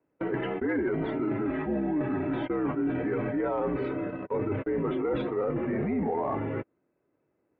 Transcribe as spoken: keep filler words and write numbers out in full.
Experience the food, service, the ambiance of the famous restaurant in Imola.